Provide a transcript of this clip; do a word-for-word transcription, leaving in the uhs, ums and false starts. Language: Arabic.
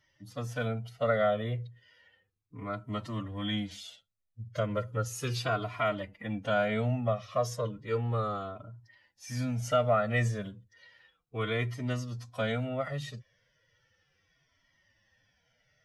مسلسل انت تتفرج عليه، ما, ما تقولهوليش. انت ما تمثلش على حالك. انت يوم ما حصل، يوم ما سيزون سبعة نزل ولقيت الناس بتقيمه وحش،